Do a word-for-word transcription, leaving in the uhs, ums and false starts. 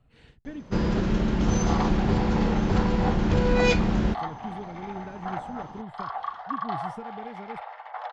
Per i quali la chiusura delle indagini sulla truffa di cui si sarebbe resa responsabile